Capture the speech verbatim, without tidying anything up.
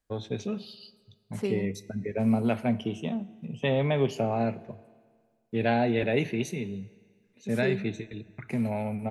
esos, a que Sí. expandieran más la franquicia. Ese me gustaba harto. Y era, y era difícil, ese era Sí. difícil porque no, no